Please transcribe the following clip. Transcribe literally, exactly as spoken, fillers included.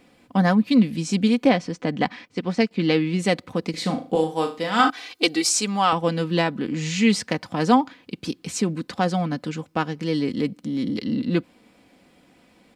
On n'a aucune visibilité à ce stade-là. C'est pour ça que le visa de protection européen est de six mois renouvelable jusqu'à trois ans. Et puis, si au bout de trois ans, on n'a toujours pas réglé les, les, les, le